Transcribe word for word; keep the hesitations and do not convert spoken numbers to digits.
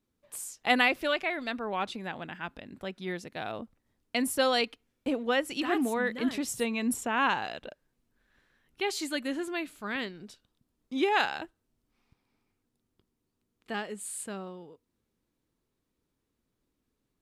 And I feel like I remember watching that when it happened, like years ago. And so like it was even That's more nuts. Interesting and sad. Yeah, she's like, this is my friend. Yeah. That is so